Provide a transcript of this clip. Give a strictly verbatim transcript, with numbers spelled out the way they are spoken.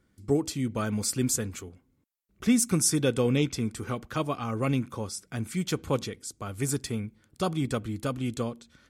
Brought to you by Muslim Central. Please consider donating to help cover our running costs and future projects by visiting w w w dot